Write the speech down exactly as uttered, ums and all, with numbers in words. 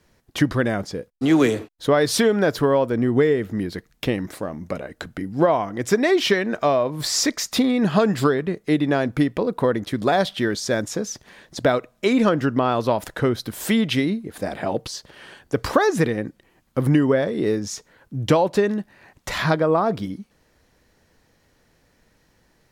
to pronounce it. New Wave. So I assume that's where all the New Wave music came from, but I could be wrong. It's a nation of one thousand six hundred eighty-nine people, according to last year's census. It's about eight hundred miles off the coast of Fiji, if that helps. The president of Niue is Dalton Tagalagi.